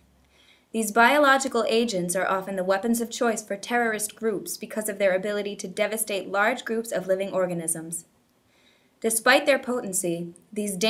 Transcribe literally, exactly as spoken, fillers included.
These biological agents are often the weapons of choice for terrorist groups because of their ability to devastate large groups of living organisms. Despite their potency, these